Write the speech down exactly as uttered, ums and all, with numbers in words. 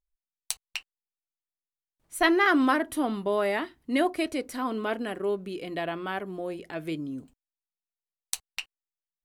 Sanam mar Tom Mboya ne oket e taon mar Nairobi e ndara mar Moi Avenue.